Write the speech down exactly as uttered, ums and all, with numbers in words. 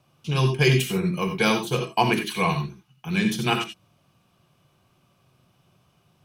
International patron of Delta Omicron, an international